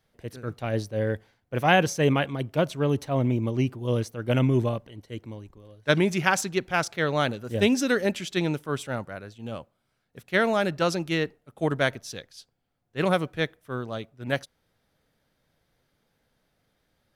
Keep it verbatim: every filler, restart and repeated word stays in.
Pittsburgh yeah. ties there. But if I had to say, my, my gut's really telling me Malik Willis, they're going to move up and take Malik Willis. That means he has to get past Carolina. The yeah. things that are interesting in the first round, Brad, as you know, if Carolina doesn't get a quarterback at six, they don't have a pick for like the next